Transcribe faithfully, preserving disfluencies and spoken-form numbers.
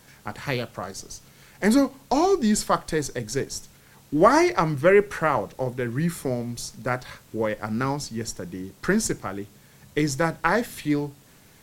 at higher prices. And so all these factors exist. Why I'm very proud of the reforms that were announced yesterday, principally, is that I feel